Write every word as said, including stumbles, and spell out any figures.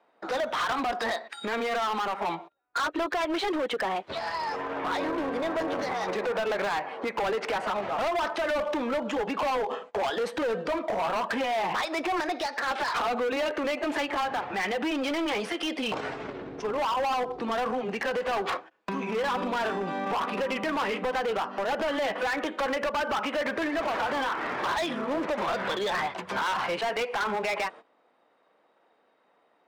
चलो फार्म भरते हैं। मैम ये रहा हमारा फॉर्म। आप लोग का एडमिशन हो चुका है। भाई हम इंजीनियर बन चुके हैं। मुझे तो डर लग रहा है ये कॉलेज कैसा होगा। अच्छा लोग तुम लोग जो भी कहो, कॉलेज तो एकदम खौराक है। भाई देखिए मैंने क्या कहा था। हाँ गोली यार तूने एकदम सही कहा था, मैंने भी इंजीनियरिंग यहीं से की थी। चलो आओ आओ तुम्हारा रूम दिखा देता हूँ। ये रहा तुम्हारा रूम, बाकी का डिटेल महेश बता देगा। और प्लान टिक करने के बाद बाकी का डिटेल इन्हें बता देना। भाई रूम तो बहुत बढ़िया है। हाँ ऐसा देख काम हो गया क्या।